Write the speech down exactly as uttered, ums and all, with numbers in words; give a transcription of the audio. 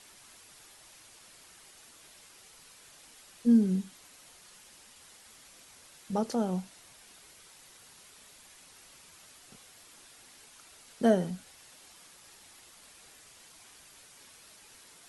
음. 맞아요. 네.